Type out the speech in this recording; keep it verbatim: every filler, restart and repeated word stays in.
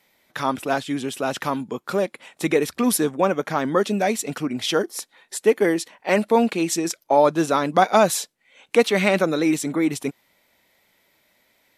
com slash user slash comic book click to get exclusive one-of-a-kind merchandise, including shirts, stickers, and phone cases, all designed by us. Get your hands on the latest and greatest in